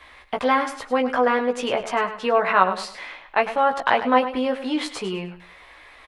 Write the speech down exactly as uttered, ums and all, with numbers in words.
At last, when calamity attacked your house, I thought I might be of use to you.